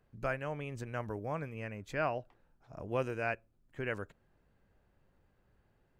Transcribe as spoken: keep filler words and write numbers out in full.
by no means a number one in the N H L. Uh, whether that could ever